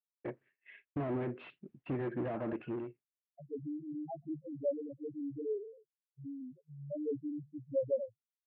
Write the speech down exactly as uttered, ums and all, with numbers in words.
Nonveg चीज़ें ज़्यादा दिखेंगी।